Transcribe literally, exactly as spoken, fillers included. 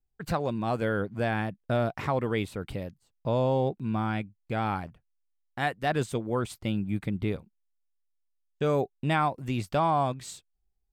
tell a mother that uh, how to raise their kids. Oh, my God. That, that is the worst thing you can do. So now these dogs